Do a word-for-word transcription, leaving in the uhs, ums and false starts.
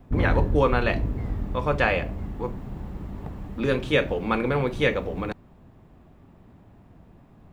ไม่อยากรบกวนมันแหละก็เข้าใจอ่ะว่าเรื่องเครียดผมมันก็ไม่ต้องมาเครียดกับผมนะ